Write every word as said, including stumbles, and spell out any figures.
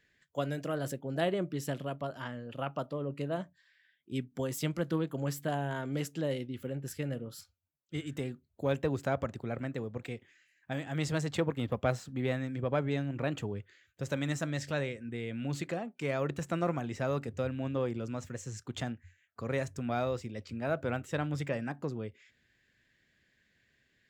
Cuando entro a la secundaria empieza el rap, al rap a todo lo que da. Y pues siempre tuve como esta mezcla de diferentes géneros. ¿Y, y te, cuál te gustaba particularmente, güey? Porque a mí, a mí se me hace chido porque mis papás vivían, mi papá vivía en un rancho, güey. Entonces también esa mezcla de, de música que ahorita está normalizado, que todo el mundo y los más fresas escuchan corridas tumbados y la chingada, pero antes era música de nacos, güey.